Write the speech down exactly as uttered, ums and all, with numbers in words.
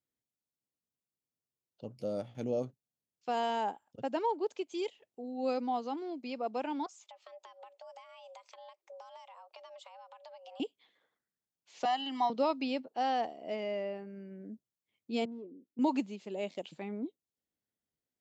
طب ده حلو أوي. ف فده موجود كتير ومعظمه بيبقى برّه مصر، فأنت برضه ده هيدخّل لك دولار أو كده مش هيبقى برضه بالجنيه، فالموضوع بيبقى آمم، يعني مُجدي في الآخر، فاهمني؟